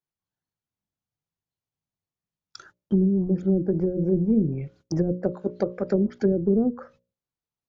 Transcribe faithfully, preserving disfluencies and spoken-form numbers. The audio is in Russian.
Мне нужно это делать за деньги. Делать так вот так, потому что я дурак.